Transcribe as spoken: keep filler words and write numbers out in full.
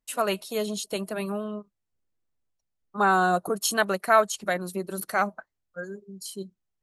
Te falei que a gente tem também um, uma cortina blackout que vai nos vidros do carro.